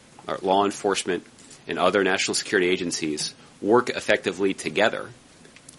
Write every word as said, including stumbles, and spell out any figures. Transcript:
our law enforcement and other national security agencies work effectively together